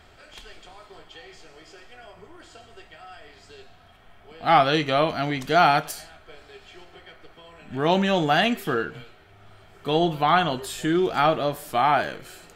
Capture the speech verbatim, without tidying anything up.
Ah, there you go. And we got Romeo Langford. Gold vinyl, two out of five.